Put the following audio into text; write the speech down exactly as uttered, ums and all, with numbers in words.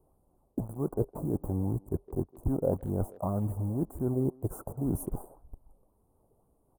It would appear to me that the two ideas aren't mutually exclusive.